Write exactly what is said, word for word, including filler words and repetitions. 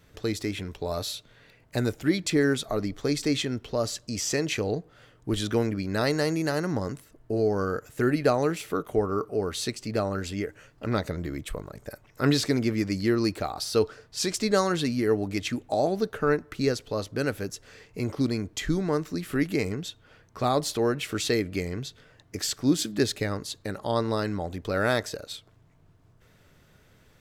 PlayStation Plus. And the three tiers are the PlayStation Plus Essential, which is going to be nine ninety-nine a month, or thirty dollars for a quarter, or sixty dollars a year. I'm not going to do each one like that. I'm just going to give you the yearly cost. So sixty dollars a year will get you all the current P S Plus benefits, including two monthly free games, cloud storage for saved games, exclusive discounts, and online multiplayer access.